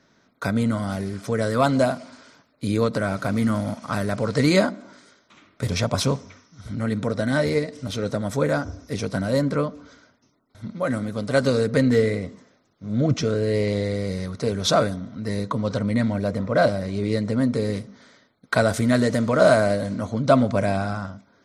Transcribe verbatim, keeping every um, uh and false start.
camino al fuera de banda y otra camino a la portería, pero ya pasó, no le importa a nadie, nosotros estamos afuera, ellos están adentro. Bueno, mi contrato depende mucho de, ustedes lo saben, de cómo terminemos la temporada, y evidentemente cada final de temporada nos juntamos para,